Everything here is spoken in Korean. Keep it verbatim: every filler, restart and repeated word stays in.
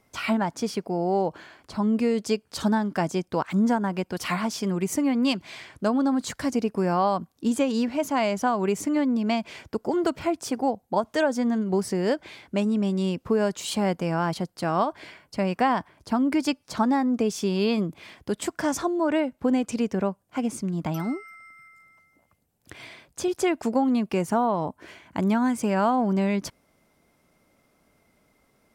잘 마치시고 정규직 전환까지 또 안전하게 또 잘 하신 우리 승효님 너무너무 축하드리고요. 이제 이 회사에서 우리 승효님의 또 꿈도 펼치고 멋들어지는 모습 매니 매니 보여주셔야 돼요. 아셨죠? 저희가 정규직 전환 대신 또 축하 선물을 보내드리도록 하겠습니다요. 칠칠구공님께서 안녕하세요. 오늘